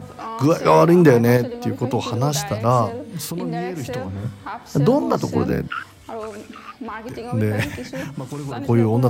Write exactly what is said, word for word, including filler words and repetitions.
具合が悪いんだよねっていうことを話したら、その見える人がね、どんなところでで、まあ、これこれこういう女